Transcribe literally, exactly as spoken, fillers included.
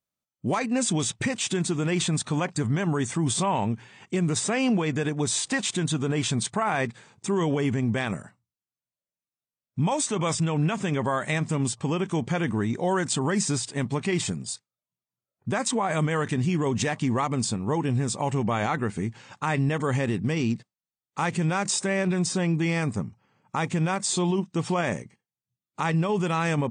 Whiteness was pitched into the nation's collective memory through song in the same way that it was stitched into the nation's pride through a waving banner. Most of us know nothing of our anthem's political pedigree or its racist implications. That's why American hero Jackie Robinson wrote in his autobiography, "I Never Had It Made," "I cannot stand and sing the anthem. I cannot salute the flag. I know that I am a